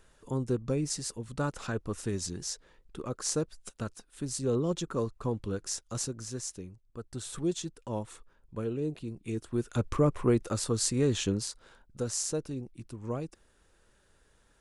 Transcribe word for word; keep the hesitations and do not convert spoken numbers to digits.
on the basis of that hypothesis, to accept that physiological complex as existing, but to switch it off by linking it with appropriate associations, thus setting it right.